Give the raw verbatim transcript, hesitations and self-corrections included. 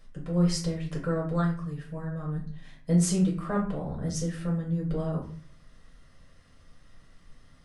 The boy stared at the girl blankly for a moment, then seemed to crumple as if from a new blow.